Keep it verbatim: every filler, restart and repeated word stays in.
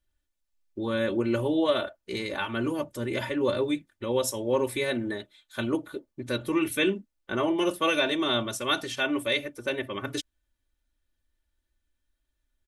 و- واللي هو إيه، عملوها بطريقة حلوة قوي، اللي هو صوروا فيها ان خلوك انت طول الفيلم. انا اول مرة اتفرج عليه ما ما سمعتش عنه في اي حتة تانية، فما حدش